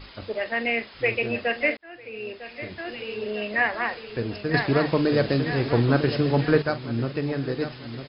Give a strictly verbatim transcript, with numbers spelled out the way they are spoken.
Corazones pequeñitos estos y, estos y nada más. Pero ustedes que iban con, media pen, eh, con una pensión completa no tenían derecho, ¿no?